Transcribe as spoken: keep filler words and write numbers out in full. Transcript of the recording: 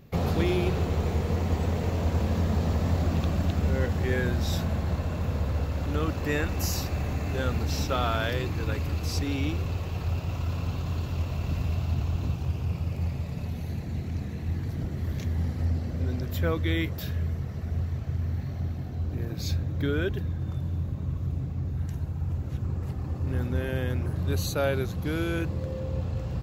clean. There is no dents down the side that I can see. And then the tailgate is good. And then this side is good.